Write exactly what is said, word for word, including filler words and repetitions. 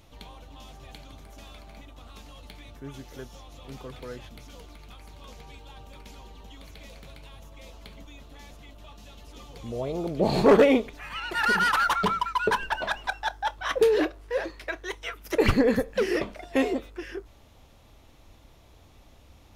Crazy Clips Incorporation. Boing boing.